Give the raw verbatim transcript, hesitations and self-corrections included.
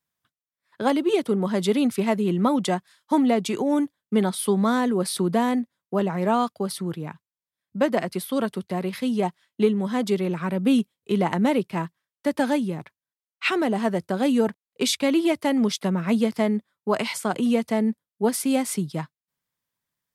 غالبية المهاجرين في هذه الموجة هم لاجئون من الصومال والسودان والعراق وسوريا. بدأت الصورة التاريخية للمهاجر العربي إلى أمريكا تتغير. حمل هذا التغير إشكالية مجتمعية وإحصائية وسياسية.